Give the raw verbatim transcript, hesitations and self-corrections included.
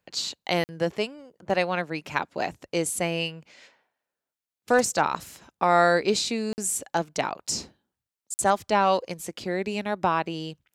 much. And the thing that I want to recap with is saying, first off, our issues of doubt, self-doubt, insecurity in our body,